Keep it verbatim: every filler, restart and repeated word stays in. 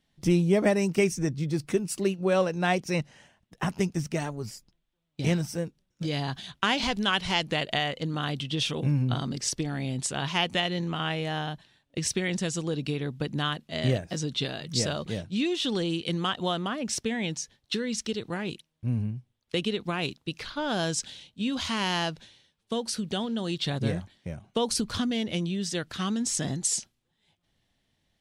Do you ever had any cases that you just couldn't sleep well at night saying, I think this guy was yeah. innocent? Yeah, I have not had that uh, in my judicial mm-hmm. um, experience. I had that in my uh, experience as a litigator, but not a, yes. as a judge. Yes, so yes. usually, in my well, in my experience, juries get it right. Mm-hmm. They get it right because you have folks who don't know each other, yeah, yeah. folks who come in and use their common sense.